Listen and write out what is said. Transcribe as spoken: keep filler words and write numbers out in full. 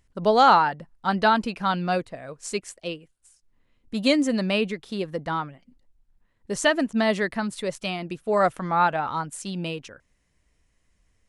The Ballade, Andante con moto, sixth eighths, begins in the major key of the dominant. The seventh measure comes to a stand before a fermata on C major.